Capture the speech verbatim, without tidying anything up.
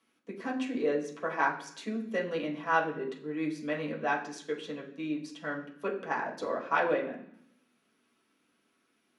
The country is, perhaps, too thinly inhabited to produce many of that description of thieves termed footpads or highwaymen.